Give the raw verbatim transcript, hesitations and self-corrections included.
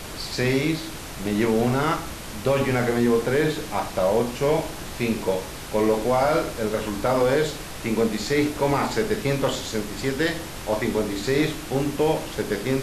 seis, me llevo una, dos y una que me llevo tres, hasta ocho, cinco. Con lo cual el resultado es cincuenta y seis coma setecientos sesenta y siete o cincuenta y seis punto setecientos